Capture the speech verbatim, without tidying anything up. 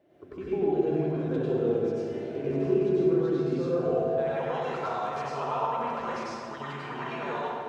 People living with mental illness, it includes emergency circle.